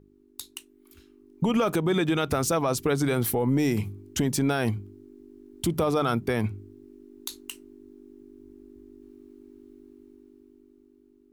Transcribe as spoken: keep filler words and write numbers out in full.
Goodluck Ebele Jonathan served as president for May twenty-ninth, two thousand ten.